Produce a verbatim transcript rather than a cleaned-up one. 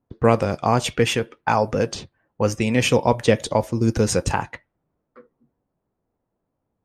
His brother, Archbishop Albert, was the initial object of Luther's attack.